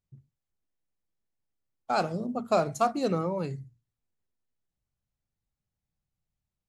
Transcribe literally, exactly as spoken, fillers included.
Caramba, cara, não sabia não, hein?